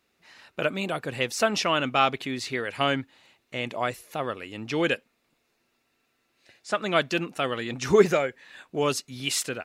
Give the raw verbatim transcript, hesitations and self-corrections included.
But it meant I could have sunshine and barbecues here at home, and I thoroughly enjoyed it. Something I didn't thoroughly enjoy, though, was yesterday.